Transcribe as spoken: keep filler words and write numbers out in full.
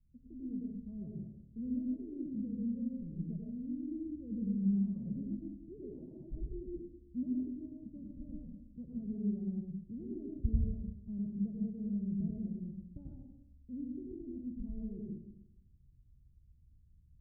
It could be a bit hollow. And remember years ago when Bill said that really sort of matter. Because really, I, I think most people don't care what color you are. They really don't care um, what goes on in your bedroom. But we shouldn't even tolerate